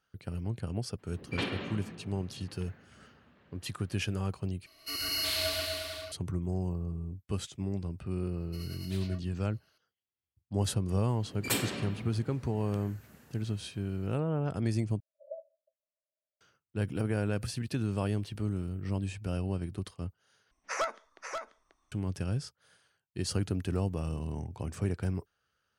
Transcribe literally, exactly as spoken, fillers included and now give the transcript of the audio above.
Carrément, carrément, ça peut être très cool, effectivement, un petit, euh, un petit côté Shannara chronique. Simplement euh, post-monde un peu euh, néo-médiéval. Moi, ça me va, hein, c'est vrai que ce qui est un petit peu, c'est comme pour euh, Tales of euh, Amazing Fantasy. La, la, la possibilité de varier un petit peu le genre du super-héros avec d'autres... Euh, tout m'intéresse. Et c'est vrai que Tom Taylor, bah, encore une fois, il a quand même